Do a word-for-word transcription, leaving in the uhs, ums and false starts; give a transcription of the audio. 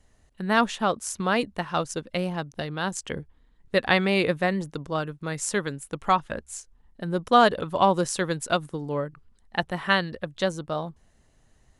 And thou shalt smite the house of Ahab thy master, that I may avenge the blood of my servants the prophets, and the blood of all the servants of the Lord, at the hand of Jezebel.